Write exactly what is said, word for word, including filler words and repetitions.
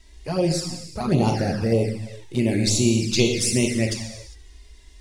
oh, he's probably not that big. You know, you see Jake the Snake next